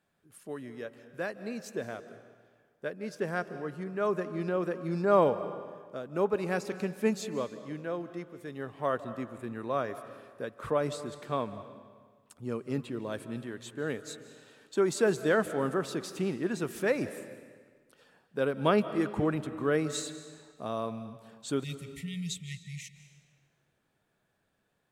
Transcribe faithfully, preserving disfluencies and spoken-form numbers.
for you yet. That needs to happen. That needs to happen where you know that you know that you know. Uh, nobody has to convince you of it. You know deep within your heart and deep within your life that Christ has come, you know, into your life and into your experience. So he says, therefore, in verse sixteen, it is of faith that it might be according to grace, um, so that the promise might be sure.